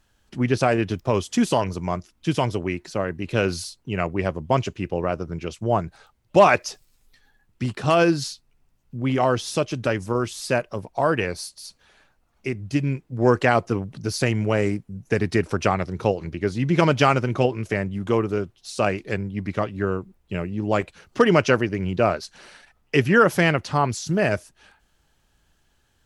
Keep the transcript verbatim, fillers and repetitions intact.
we decided to post two songs a month, two songs a week, sorry, because, you know, we have a bunch of people rather than just one. But because we are such a diverse set of artists, it didn't work out the the same way that it did for Jonathan Coulton, because you become a Jonathan Coulton fan, you go to the site and you become you're, you know, you like pretty much everything he does. If you're a fan of Tom Smith,